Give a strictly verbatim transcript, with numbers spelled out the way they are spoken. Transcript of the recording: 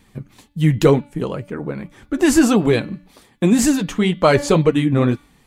You don't feel like you're winning. But this is a win. And this is a tweet by somebody known as